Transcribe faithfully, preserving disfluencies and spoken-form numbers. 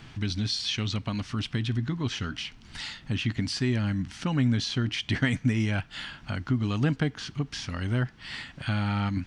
business shows up on the first page of a Google search. As you can see, I'm filming this search during the uh, uh, Google Olympics. Oops, sorry there. Um,